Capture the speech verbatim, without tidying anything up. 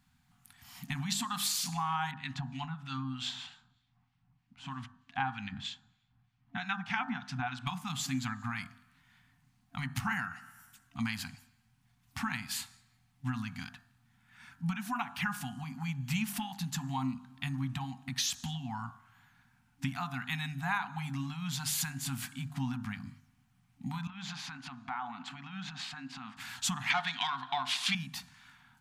And we sort of slide into one of those sort of avenues. Now, now the caveat to that is both those things are great. I mean, prayer, amazing. Praise, really good. But if we're not careful, we, we default into one and we don't explore the other. And in that, we lose a sense of equilibrium. We lose a sense of balance. We lose a sense of sort of having our, our feet